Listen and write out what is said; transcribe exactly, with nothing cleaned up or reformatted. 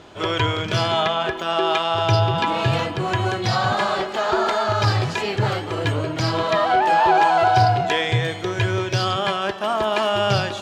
Gurunatha Jai Gurunatha Shiv Gurunatha Jai Gurunatha